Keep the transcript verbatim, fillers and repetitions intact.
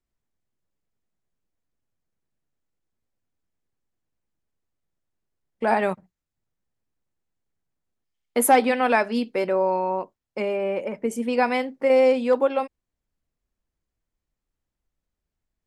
Claro, esa yo no la vi, pero eh, específicamente yo por lo